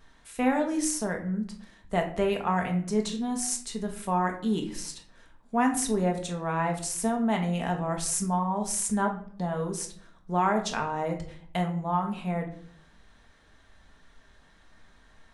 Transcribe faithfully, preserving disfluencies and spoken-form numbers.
fairly certain that they are indigenous to the Far East, whence we have derived so many of our small, snub-nosed, large-eyed, and long-haired